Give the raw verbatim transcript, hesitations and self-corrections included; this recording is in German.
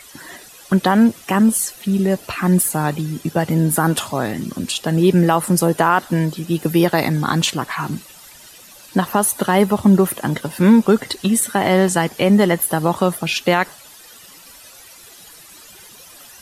Und dann ganz viele Panzer, die über den Sand rollen. Und daneben laufen Soldaten, die die Gewehre im Anschlag haben. Nach fast drei Wochen Luftangriffen rückt Israel seit Ende letzter Woche verstärkt